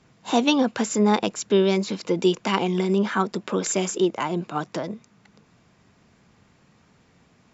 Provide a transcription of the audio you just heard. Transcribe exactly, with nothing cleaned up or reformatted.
having A personal experience with the data and learning how to process IT are important